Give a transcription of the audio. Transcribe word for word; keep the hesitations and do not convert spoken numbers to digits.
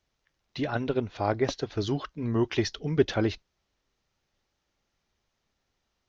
Die anderen Fahrgäste versuchten möglichst unbeteiligt